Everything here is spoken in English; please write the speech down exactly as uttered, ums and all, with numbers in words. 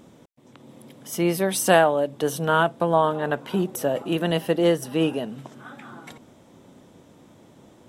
Caesar salad does not belong on a pizza, even if it is vegan.